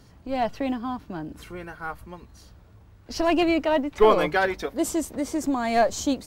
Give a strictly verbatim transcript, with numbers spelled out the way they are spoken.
Yeah, three and a half months. Three and a half months. Shall I give you a guided tour? Go on then, guided tour. This is, this is my uh, sheep's